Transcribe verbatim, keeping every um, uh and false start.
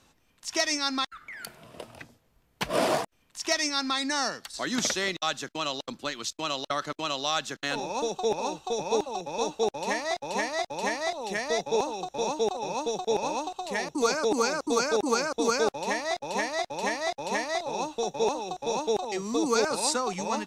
It's getting on my... It's getting on my nerves. Are you saying logic want a complaint with one a dark one a logic man? Oh, oh, oh, oh, okay, okay, okay, okay, oh, oh, oh, okay, well, well, well, well, well, okay, okay, okay, okay, oh, oh, oh, well, so you want to